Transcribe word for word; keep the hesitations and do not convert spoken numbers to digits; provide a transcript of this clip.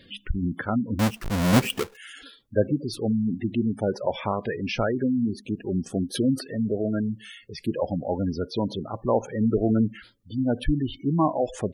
nicht tun kann und nicht tun möchte. Da geht es um gegebenenfalls auch harte Entscheidungen, es geht um Funktionsänderungen, es geht auch um Organisations- und Ablaufänderungen, die natürlich immer auch